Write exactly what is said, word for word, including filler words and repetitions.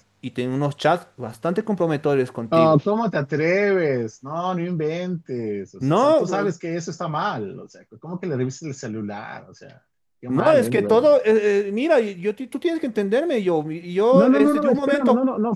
y tiene unos chats bastante comprometedores No, contigo. ¿cómo te atreves? No, no inventes. O sea, sa- tú No, sabes que eso está mal. O sea, ¿cómo que le revisas el celular? O sea, qué no, mal, es ¿eh? que De verdad. todo, eh, eh, mira, yo, ti- tú tienes que entenderme, yo, yo, No, no, no, este, no, de no, un espera, no, momento, no, no,